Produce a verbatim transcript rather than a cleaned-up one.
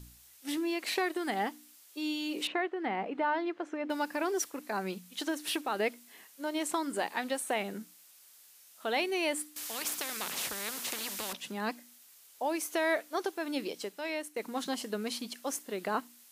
Brzmi jak Chardonnay i Chardonnay idealnie pasuje do makaronu z kurkami. I czy to jest przypadek? No nie sądzę, I'm just saying. Kolejny jest oyster mushroom, czyli boczniak. Oyster, no to pewnie wiecie, to jest, jak można się domyślić, ostryga.